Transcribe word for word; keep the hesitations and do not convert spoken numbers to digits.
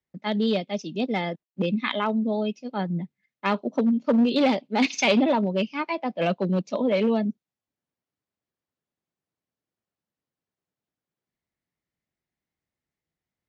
Tao đi là tao chỉ biết là đến Hạ Long thôi, chứ còn, à, tao cũng không không nghĩ là Bãi Cháy nó là một cái khác ấy, tao tưởng là cùng một chỗ đấy luôn.